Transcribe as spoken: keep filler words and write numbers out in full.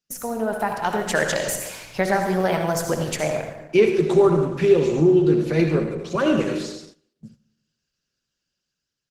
It's going to affect other churches. Here's our legal analyst, Whitney Traylor. If the Court of Appeals ruled in favor of the plaintiffs,